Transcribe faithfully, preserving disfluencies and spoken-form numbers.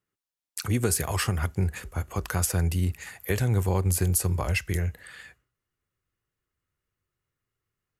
wie wir es ja auch schon hatten bei Podcastern, die Eltern geworden sind zum Beispiel.